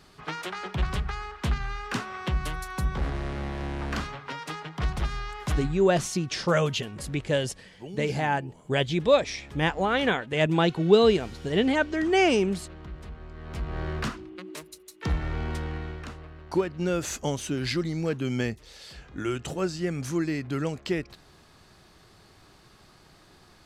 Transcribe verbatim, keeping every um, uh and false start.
The U S C Trojans, because they had Reggie Bush, Matt Leinart, they had Mike Williams. They didn't have their names. Quoi de neuf en ce joli mois de mai? Le troisième volet de l'enquête